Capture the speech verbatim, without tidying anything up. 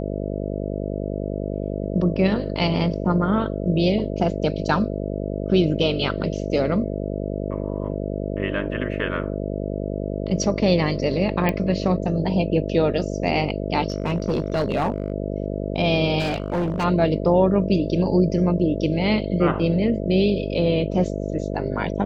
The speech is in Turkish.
Bugün e, sana bir test yapacağım. Quiz game yapmak istiyorum. Tamam. Eğlenceli bir şeyler mi? E, çok eğlenceli. Arkadaş ortamında hep yapıyoruz ve gerçekten keyifli oluyor. E, O yüzden böyle doğru bilgi mi, uydurma bilgi mi Hah, dediğimiz bir e, test sistemi var.